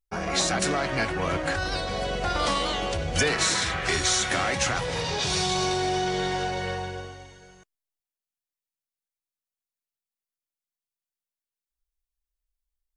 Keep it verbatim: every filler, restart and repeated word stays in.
Satellite network. This is Sky Travel.